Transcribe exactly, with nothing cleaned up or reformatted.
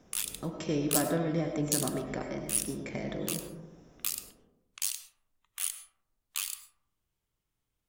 Okay, but I don't really have things about makeup and skincare though.